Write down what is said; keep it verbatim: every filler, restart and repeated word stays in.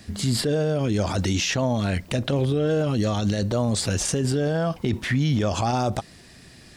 dix heures, il y aura des chants à quatorze heures, il y aura de la danse à seize heures, et puis il y aura